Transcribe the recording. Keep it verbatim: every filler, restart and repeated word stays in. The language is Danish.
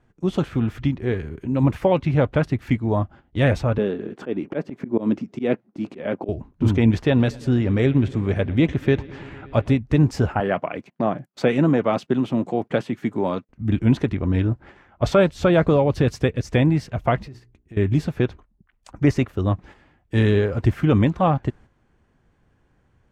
udtryksfulde, fordi øh, når man får de her plastikfigurer, ja, ja, så er det tre D plastikfigurer, men de, de, er, de er grå. Du skal investere en masse tid i at male dem, hvis du vil have det virkelig fedt, og det, den tid har jeg bare ikke. Nej. Så jeg ender med bare at spille med sådan nogle grå plastikfigurer, og vil ønske, at de var malet. Og så er, så er jeg gået over til, at, sta- at Standees er faktisk øh, lige så fedt, hvis ikke federe. Øh, og det fylder mindre, det